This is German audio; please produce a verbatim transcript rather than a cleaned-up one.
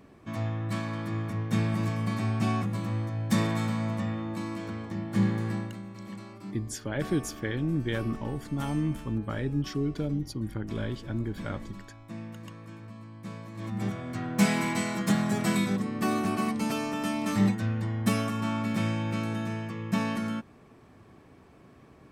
In Zweifelsfällen werden Aufnahmen von beiden Schultern zum Vergleich angefertigt.